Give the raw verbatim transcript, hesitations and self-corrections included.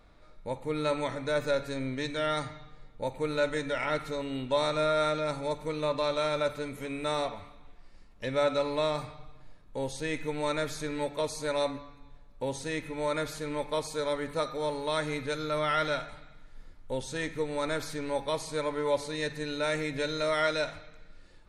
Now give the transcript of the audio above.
وكل محدثة بدعة وكل بدعة ضلالة وكل ضلالة في النار. عباد الله، أوصيكم ونفسي المقصر أوصيكم ونفسي المقصر بتقوى الله جل وعلا أوصيكم ونفسي المقصر بوصية الله جل وعلا